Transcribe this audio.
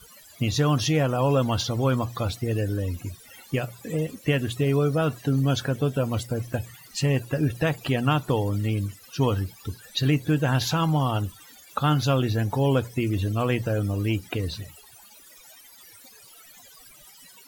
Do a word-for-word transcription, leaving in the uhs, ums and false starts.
niin se on siellä olemassa voimakkaasti edelleenkin. Ja tietysti ei voi välttyä myöskään toteamasta, että se, että yhtäkkiä NATO on niin suosittu, se liittyy tähän samaan kansallisen kollektiivisen alitajunnan liikkeeseen.